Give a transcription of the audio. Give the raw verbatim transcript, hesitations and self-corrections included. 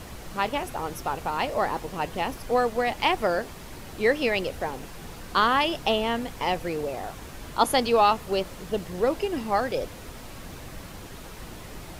podcast on Spotify or Apple Podcasts or wherever you're hearing it from. I am everywhere. I'll send you off with The Brokenhearted.